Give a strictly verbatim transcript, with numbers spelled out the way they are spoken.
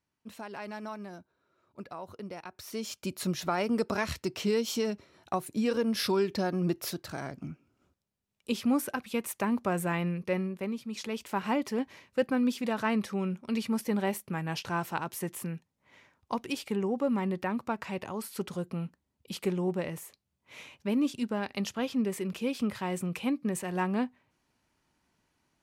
Fall einer Nonne und auch in der Absicht, die zum Schweigen gebrachte Kirche auf ihren Schultern mitzutragen. Ich muss ab jetzt dankbar sein, denn wenn ich mich schlecht verhalte, wird man mich wieder reintun und ich muss den Rest meiner Strafe absitzen. Ob ich gelobe, meine Dankbarkeit auszudrücken? Ich gelobe es. Wenn ich über Entsprechendes in Kirchenkreisen Kenntnis erlange,